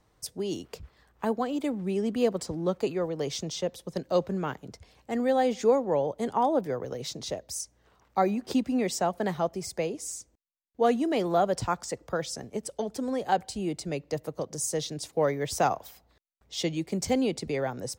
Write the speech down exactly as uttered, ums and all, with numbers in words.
this week, I want you to really be able to look at your relationships with an open mind and realize your role in all of your relationships. Are you keeping yourself in a healthy space? While you may love a toxic person, it's ultimately up to you to make difficult decisions for yourself. Should you continue to be around this